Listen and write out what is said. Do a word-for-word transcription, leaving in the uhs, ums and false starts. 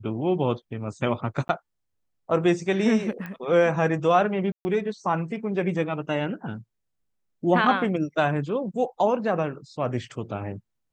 तो वो बहुत फेमस है वहाँ का। और बेसिकली हरिद्वार में भी पूरे जो शांति कुंज अभी जगह बताया ना, वहां पे हाँ। मिलता है जो वो और ज्यादा स्वादिष्ट होता है।